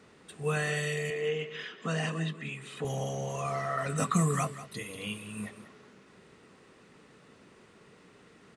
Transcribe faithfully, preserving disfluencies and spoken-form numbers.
Way, well, that was before the corrupting.